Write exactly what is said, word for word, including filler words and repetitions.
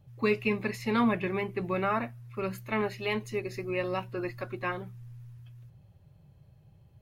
Quel che impressionò maggiormente Bonard fu lo strano silenzio che seguì all'atto del capitano.